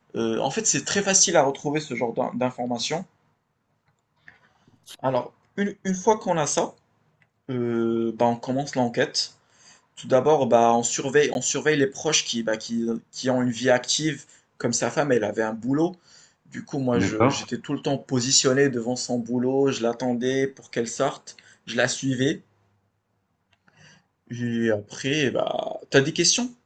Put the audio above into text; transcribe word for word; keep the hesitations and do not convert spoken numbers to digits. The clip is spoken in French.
Euh, en fait, c'est très facile à retrouver ce genre d'in- d'informations. Alors, une, une fois qu'on a ça, euh, bah, on commence l'enquête. Tout d'abord, bah, on surveille, on surveille les proches qui, bah, qui, qui ont une vie active, comme sa femme, elle avait un boulot. Du coup, moi, je- D'accord. j'étais tout le temps positionné devant son boulot, je l'attendais pour qu'elle sorte, je la suivais. Et après, bah, t'as des questions?